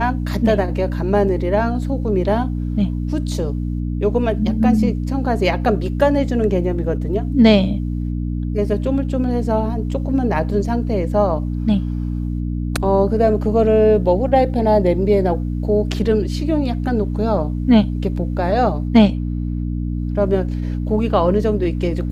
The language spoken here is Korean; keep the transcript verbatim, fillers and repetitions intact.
간단하게 네. 간마늘이랑 소금이랑 네. 후추 요것만 약간씩 첨가해서 약간 밑간해주는 개념이거든요. 네. 그래서 쪼물쪼물해서 한 조금만 놔둔 상태에서 네. 어 그다음에 그거를 뭐 후라이팬이나 냄비에 넣고 기름 식용 약간 넣고요. 네. 이렇게 볶아요. 네. 그러면 고기가 어느 정도 있게